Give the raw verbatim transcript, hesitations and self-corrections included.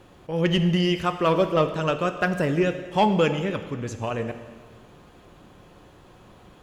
โอ้ยินดีครับเราก็เราทางเราก็ตั้งใจเลือกห้องเบอร์นี้ให้กับคุณโดยเฉพาะเลยนะ